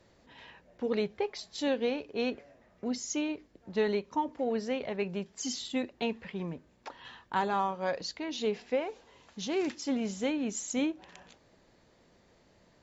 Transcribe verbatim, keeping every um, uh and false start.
pour les texturer et aussi de les composer avec des tissus imprimés. Alors, ce que j'ai fait, j'ai utilisé ici